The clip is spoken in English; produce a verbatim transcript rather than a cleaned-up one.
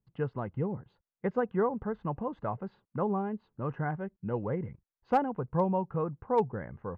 just like yours. It's like your own personal post office. No lines, no traffic, no waiting. Sign up with promo code PROGRAM for a